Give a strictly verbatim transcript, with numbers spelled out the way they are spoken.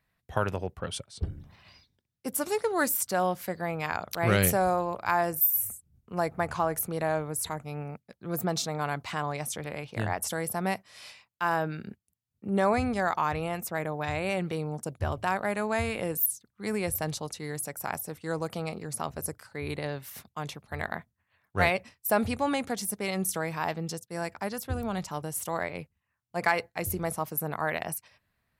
part of the whole process? It's something that we're still figuring out, right? right. So as like my colleague Smita was talking, was mentioning on a panel yesterday here yeah. at Story Summit, um, knowing your audience right away and being able to build that right away is really essential to your success if you're looking at yourself as a creative entrepreneur, right? right? Some people may participate in Story Hive and just be like, I just really want to tell this story. Like I, I see myself as an artist.